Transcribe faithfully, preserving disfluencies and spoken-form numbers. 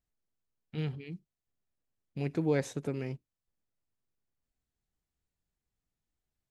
Uhum. Muito boa essa também.